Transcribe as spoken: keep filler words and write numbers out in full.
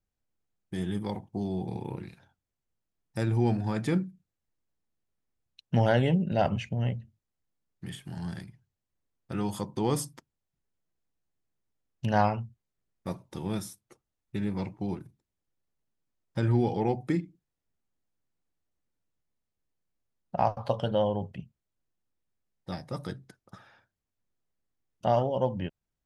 في ليفربول. هل هو مهاجم؟ مهاجم؟ لا مش مهاجم. مش مهاجم. هل هو خط وسط؟ نعم. خط وسط في ليفربول. هل هو أوروبي؟ أعتقد أوروبي. تعتقد؟ أه هو أوروبي.